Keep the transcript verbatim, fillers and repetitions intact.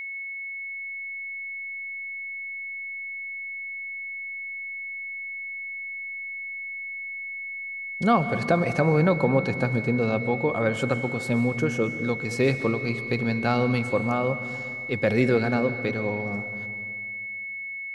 No, pero está, está muy bueno cómo te estás metiendo de a poco. A ver, yo tampoco sé mucho, yo lo que sé es por lo que he experimentado, me he informado, he perdido, he ganado, pero